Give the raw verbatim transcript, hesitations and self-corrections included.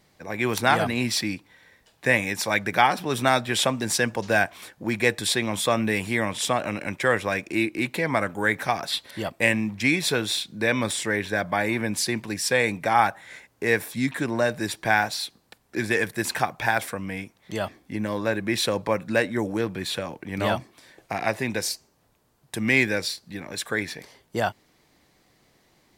Like, it was not yeah. an easy thing. It's like the gospel is not just something simple that we get to sing on Sunday here on on, on church. Like, it, it came at a great cost. Yep. And Jesus demonstrates that by even simply saying, God, if you could let this pass, if this cup pass from me, yeah, you know, let it be so, but let your will be so, you know. Yeah. I, I think that's, to me, that's, you know, it's crazy. Yeah.